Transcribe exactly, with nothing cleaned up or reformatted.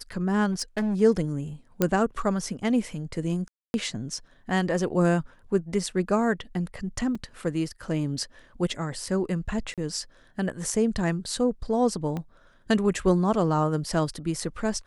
commands unyieldingly, without promising anything to the inclinations, and, as it were, with disregard and contempt for these claims, which are so impetuous, and at the same time so plausible, and which will not allow themselves to be suppressed